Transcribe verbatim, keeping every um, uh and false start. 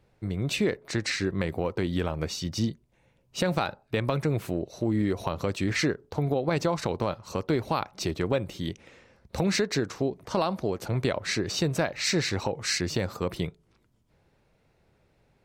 明确支持美国对伊朗的袭击。相反，联邦政府呼吁缓和局势，通过外交手段和对话解决问题，同时指出特朗普曾表示现在是时候实现和平。